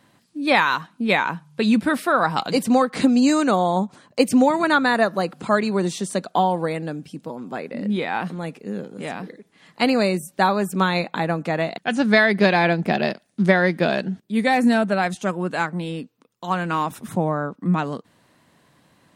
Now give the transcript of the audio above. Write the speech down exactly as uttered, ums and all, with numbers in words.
Yeah, yeah. But you prefer a hug. It's more communal. It's more when I'm at a like party where there's just like all random people invited. Yeah. I'm like, ew, that's yeah. weird. Anyways, that was my I don't get it. That's a very good I don't get it. Very good. You guys know that I've struggled with acne on and off for my